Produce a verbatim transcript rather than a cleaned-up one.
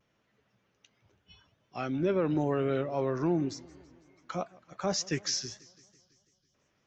I'm never more aware our room's acoustics.